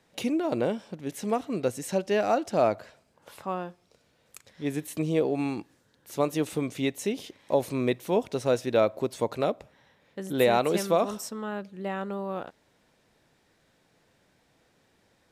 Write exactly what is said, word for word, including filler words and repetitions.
Kinder, ne? Was willst du machen? Das ist halt der Alltag. Voll. Wir sitzen hier um zwanzig Uhr fünfundvierzig auf dem Mittwoch, das heißt wieder kurz vor knapp. Leano ist wach. Wohnzimmer, Leano